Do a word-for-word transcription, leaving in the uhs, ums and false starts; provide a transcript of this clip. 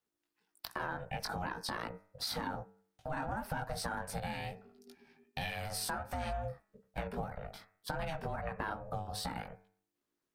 Um, it's cold outside. So, what I want to focus on today is something important. Something important about goal setting.